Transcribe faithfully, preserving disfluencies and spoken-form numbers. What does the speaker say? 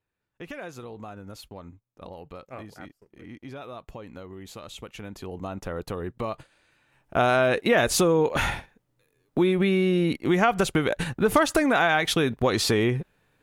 He kind of is an old man in this one a little bit. Oh, he's, he, he's at that point now where he's sort of switching into old man territory. But uh, yeah, so we we we have this movie. The first thing that I actually want to say